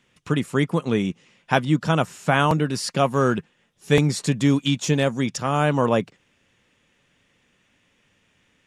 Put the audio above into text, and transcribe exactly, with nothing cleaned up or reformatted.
pretty frequently. Have you kind of found or discovered things to do each and every time, or like